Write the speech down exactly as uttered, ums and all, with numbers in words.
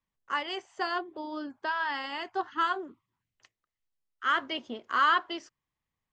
अरे सब बोलता है तो हम, आप देखिए आप इस